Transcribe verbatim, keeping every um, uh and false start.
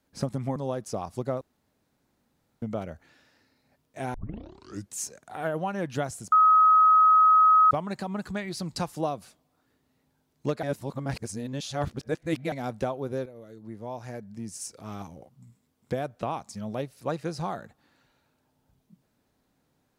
Something more than the lights off. Look out. Even better. Uh, it's, I want to address this. But I'm going to I'm going to come at you some tough love. Look, I have in this shower. I've dealt with it. We've all had these uh, bad thoughts. You know, life life is hard.